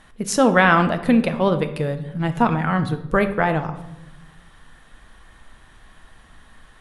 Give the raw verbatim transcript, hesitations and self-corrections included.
It's so round I couldn't get hold of it good, and I thought my arms would break right off.